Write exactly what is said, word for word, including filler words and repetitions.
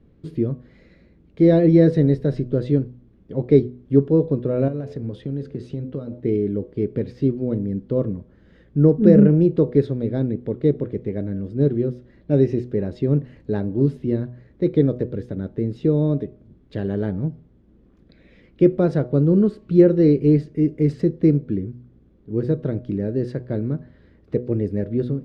¿Qué harías en esta situación? Ok, yo puedo controlar las emociones que siento ante lo que percibo en mi entorno. No uh-huh. permito que eso me gane. ¿Por qué? Porque te ganan los nervios, la desesperación, la angustia, de que no te prestan atención, de chalala, ¿no? ¿Qué pasa? Cuando uno pierde es, es, ese temple o esa tranquilidad, esa calma, te pones nervioso